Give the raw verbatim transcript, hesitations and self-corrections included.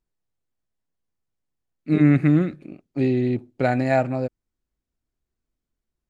Ujú, y planear, ¿no?